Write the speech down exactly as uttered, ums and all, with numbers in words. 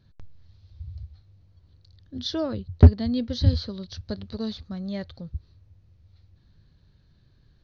джой тогда не обижайся лучше подбрось монетку